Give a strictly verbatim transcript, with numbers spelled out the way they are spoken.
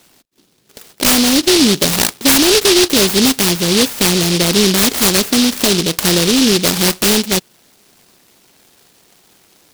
در مورد میوه‌ها، زمانی که یک رژیم غذایی سالم داریم باید حواسمون خیلی به کالری میوه‌ها، قند و